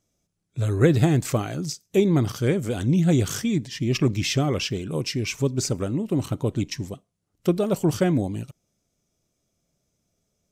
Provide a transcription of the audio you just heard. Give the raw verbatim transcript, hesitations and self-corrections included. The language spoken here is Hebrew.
ל-Red Hand Files אין מנחה ואני היחיד שיש לו גישה לשאלות שיושבות בסבלנות ומחכות לתשובה. תודה לכולכם, הוא אומר.